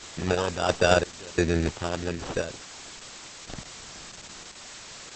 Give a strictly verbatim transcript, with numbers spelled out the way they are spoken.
More about that in the comments.